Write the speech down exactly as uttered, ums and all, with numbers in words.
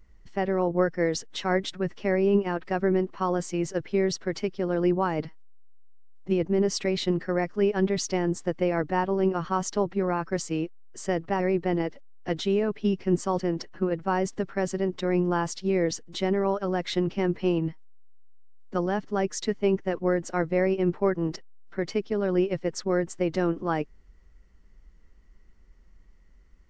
federal workers charged with carrying out government policies appears particularly wide. The administration correctly understands that they are battling a hostile bureaucracy, said Barry Bennett, a G O P consultant who advised the president during last year's general election campaign. The left likes to think that words are very important, particularly if it's words they don't like.